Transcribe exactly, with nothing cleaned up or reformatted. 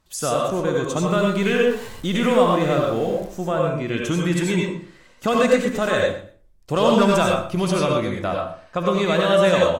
십사 프로배구 전반기를 일 위로 마무리하고 후반기를 준비 중인 현대캐피탈의 돌아온 명장 김호철 감독입니다. 감독님 안녕하세요.